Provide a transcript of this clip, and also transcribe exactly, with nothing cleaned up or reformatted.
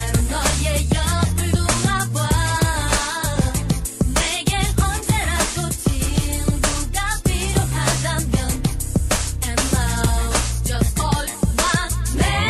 너의 옆을 돌아봐 내게 언제라도 친구가 필요하다면 And love just all my name